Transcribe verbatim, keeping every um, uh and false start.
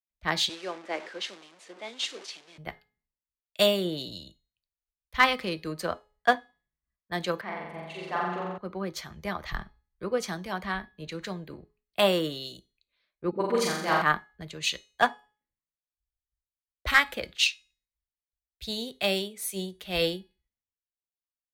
它是用在可数名词单数前面的。a， 它也可以读作 a， 那就看在句子当中会不会强调它。如果强调它，你就重读 a； 如果不强调它，那就是 a。package， p a c k